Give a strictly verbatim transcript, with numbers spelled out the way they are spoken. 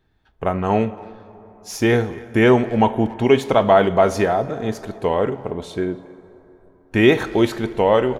para não ser, ter uma cultura de trabalho baseada em escritório, para você ter o escritório